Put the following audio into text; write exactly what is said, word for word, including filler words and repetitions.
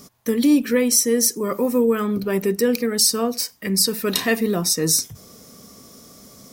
The League races were overwhelmed by the Dilgar assault and suffered heavy losses.